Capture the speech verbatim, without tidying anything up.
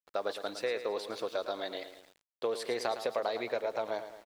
था बचपन से, तो उसमें सोचा था मैंने, तो उसके हिसाब से पढ़ाई भी कर रहा था मैं।